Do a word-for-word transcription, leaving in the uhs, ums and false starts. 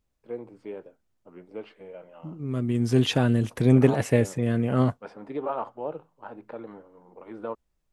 ترند زياده، ما بينزلش يعني ع- ما بينزلش عن الترند بالعكس الأساسي يعني. يعني اه. بس لما تيجي بقى الاخبار، واحد يتكلم رئيس دوله